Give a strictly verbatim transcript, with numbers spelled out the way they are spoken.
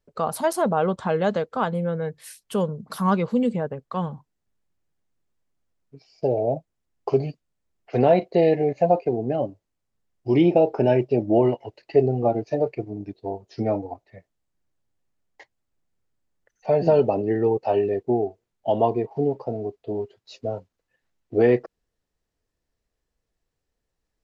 그러니까 살살 말로 달래야 될까? 아니면은 좀 강하게 훈육해야 될까? 글쎄요. 그, 그 나이 때를 생각해 보면, 우리가 그 나이 때 뭘 어떻게 했는가를 생각해 보는 게 더 중요한 것 같아. 음, 살살 말로 달래고, 엄하게 훈육하는 것도 좋지만, 왜